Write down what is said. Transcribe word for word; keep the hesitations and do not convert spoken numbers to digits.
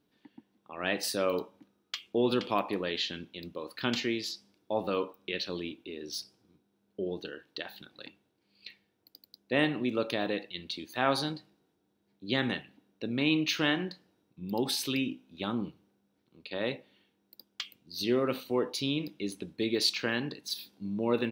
All right, so older population in both countries, although Italy is older, definitely. Then we look at it in two thousand. Yemen, the main trend, mostly young, okay? zero to fourteen is the biggest trend. It's more than